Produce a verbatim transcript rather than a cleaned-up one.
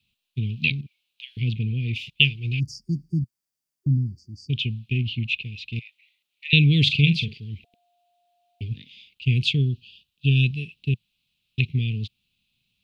you know, yeah. their husband, wife. Yeah, I mean, that's it, it, it's such a big, huge cascade. And where's cancer from? You know, cancer, yeah, the, the models